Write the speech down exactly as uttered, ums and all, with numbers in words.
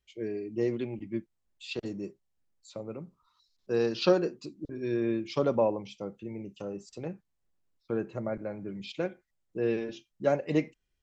e, devrim gibi şeydi sanırım. E, şöyle e, şöyle bağlamışlar filmin hikayesini. Şöyle temellendirmişler. E, yani elektrik